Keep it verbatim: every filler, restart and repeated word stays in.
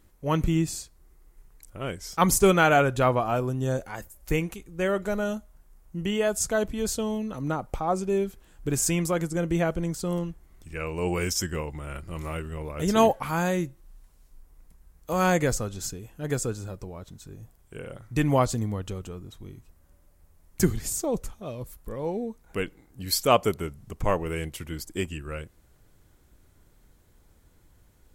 One Piece. Nice. I'm still not out of Java Island yet. I think they're gonna be at Skypiea soon. I'm not positive, but it seems like it's gonna be happening soon. You got a little ways to go, man. I'm not even gonna lie. You to know, you. I. Oh, I guess I'll just see. I guess I'll just have to watch and see. Yeah. Didn't watch any more JoJo this week. Dude, it's so tough, bro. But you stopped at the the part where they introduced Iggy, right?